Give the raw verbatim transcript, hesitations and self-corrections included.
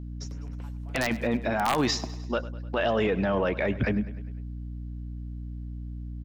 and I and, and I always let let Elliot know, like I, I